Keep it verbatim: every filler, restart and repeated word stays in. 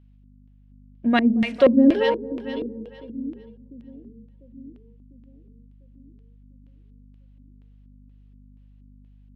Mas tô vendo.